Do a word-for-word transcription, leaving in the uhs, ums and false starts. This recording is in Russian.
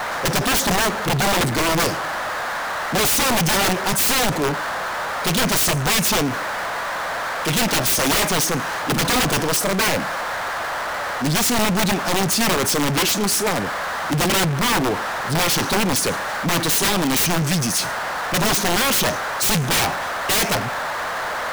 Это то, что мы придумали в голове. Мы сами делаем оценку каким-то событиям, каким-то обстоятельствам, и потом от этого страдаем. Но если мы будем ориентироваться на вечную славу и доверять Богу в наших трудностях, мы эту славу начнем видеть. Потому что наша судьба – это